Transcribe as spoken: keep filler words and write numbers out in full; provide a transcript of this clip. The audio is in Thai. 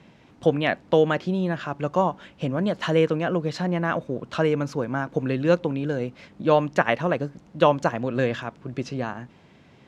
ผมเนี่ยโตมาที่นี่นะครับแล้วก็เห็นว่าเนี่ยทะเลตรงเนี้ยโลเคชันเนี้ยนะโอ้โหทะเลมันสวยมากผมเลยเลือกตรงนี้เลยยอมจ่ายเท่าไหร่ก็ยอมจ่ายหมดเลยครับคุณพิชยา